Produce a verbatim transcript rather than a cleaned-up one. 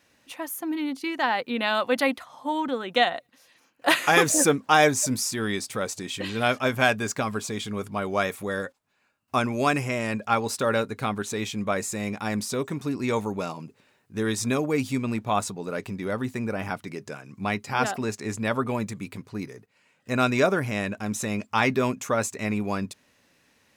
trust somebody to do that, you know, which I totally get. I have some I have some serious trust issues, and I've, I've had this conversation with my wife where on one hand, I will start out the conversation by saying I am so completely overwhelmed. There is no way humanly possible that I can do everything that I have to get done. My task yeah. list is never going to be completed. And on the other hand, I'm saying I don't trust anyone to